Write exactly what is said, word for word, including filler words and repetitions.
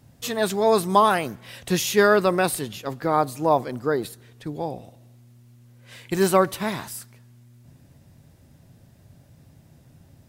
as well as mine to share the message of God's love and grace to all. It is our task